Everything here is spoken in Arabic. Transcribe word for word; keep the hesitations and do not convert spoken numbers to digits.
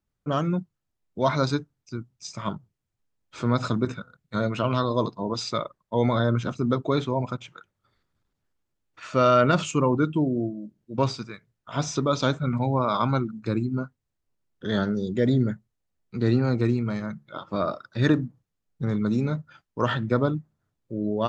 عنه، واحدة ست تستحمى في مدخل بيتها. يعني هي مش عاملة حاجة غلط، هو بس هو ما هي مش قافلة الباب كويس وهو ما خدش باله. فنفسه راودته وبص تاني، حس بقى ساعتها إن هو عمل جريمة. يعني جريمة، جريمة جريمة يعني. فهرب من المدينة وراح الجبل،